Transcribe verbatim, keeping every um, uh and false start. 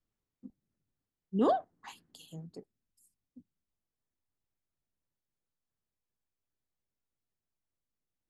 ¿No? Ay, qué gente.